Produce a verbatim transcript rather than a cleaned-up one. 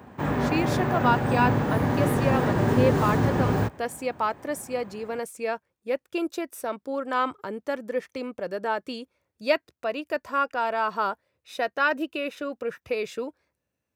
शीर्षकवाक्यात् अन्त्यस्य मध्ये पाठकं तस्य पात्रस्य जीवनस्य यत्किञ्चित् सम्पूर्णाम् अन्तर्दृष्टिं प्रददाति, यत् परिकथाकाराः शताधिकेषु पृष्ठेषु